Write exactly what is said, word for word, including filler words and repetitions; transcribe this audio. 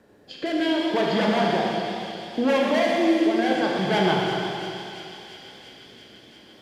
Tena kwa njia moja, uongozi wanaweza kupigana.